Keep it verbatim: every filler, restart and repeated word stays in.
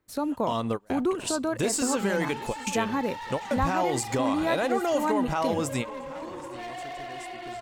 Uduk sodor this is a very good question. Norman Powell's gone, and I don't know if Norman Powell was the